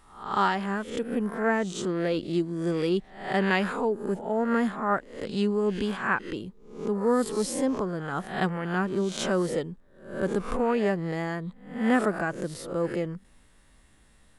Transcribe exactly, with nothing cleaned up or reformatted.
I have to congratulate you, Lily, and I hope with all my heart that you will be happy." The words were simple enough and were not ill-chosen, but the poor young man never got them spoken.